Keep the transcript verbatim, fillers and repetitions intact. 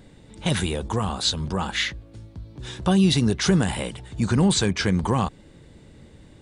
heavier grass and brush. By using the trimmer head, you can also trim grass